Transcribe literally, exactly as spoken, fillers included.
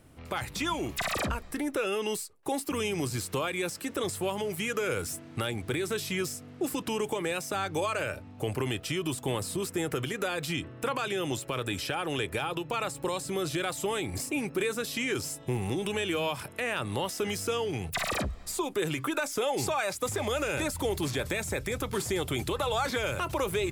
Partiu! Há trinta anos, construímos histórias que transformam vidas. Na Empresa X, o futuro começa agora. Comprometidos com a sustentabilidade, trabalhamos para deixar um legado para as próximas gerações. Empresa X, um mundo melhor é a nossa missão. Super liquidação, só esta semana. Descontos de até setenta por cento em toda loja. Aproveite!